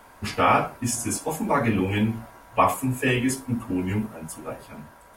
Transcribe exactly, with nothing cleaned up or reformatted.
Dem Staat ist es offenbar gelungen, waffenfähiges Plutonium anzureichern.